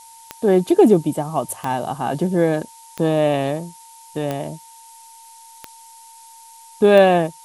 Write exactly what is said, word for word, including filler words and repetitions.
对，这个就比较好猜了哈，就是对对对。